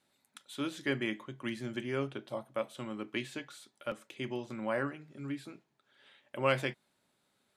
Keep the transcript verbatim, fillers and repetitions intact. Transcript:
So this is going to be a quick Reason video to talk about some of the basics of cables and wiring in Reason. And when I say